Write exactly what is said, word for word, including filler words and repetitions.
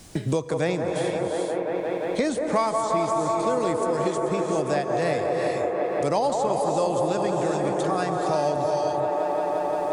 Book of Amos. His prophecies were clearly for his people of that day, but also for those living during the time called